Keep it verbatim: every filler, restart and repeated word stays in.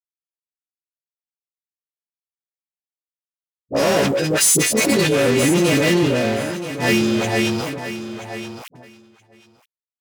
اه بس تفتكر يمين يامال هي هي